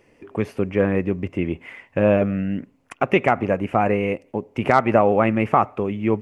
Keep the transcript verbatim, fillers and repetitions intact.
questo genere di obiettivi. Ehm, a te capita di fare, o ti capita o hai mai fatto gli